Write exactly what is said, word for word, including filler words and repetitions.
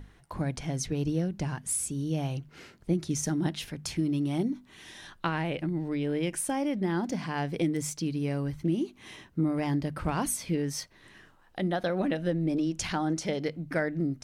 cortez radio dot c a. Thank you so much for tuning in. I am really excited now to have in the studio with me Miranda Cross, who's another one of the many talented garden